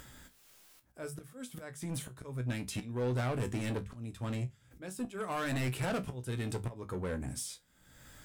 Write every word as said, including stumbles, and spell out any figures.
As the first vaccines for COVID nineteen rolled out at the end of twenty twenty, messenger R N A catapulted into public awareness.